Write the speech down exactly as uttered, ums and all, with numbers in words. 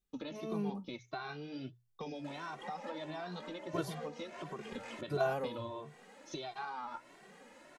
¿Tú crees que como que están como muy adaptados a la vida real? No tiene que ser pues, cien por ciento porque, ¿verdad? Claro. Pero sea